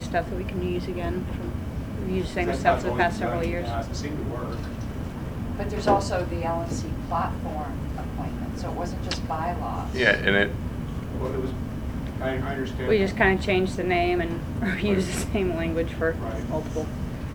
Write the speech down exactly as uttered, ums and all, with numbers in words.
Stuff that we can use again from we used the same stuff for the past several years. Yeah, it seemed to work. But there's also the L and C platform appointment, so it wasn't just bylaws. Yeah, and it. Well, it was. I, I understand. We just kind of changed the name and use the same language for right. multiple.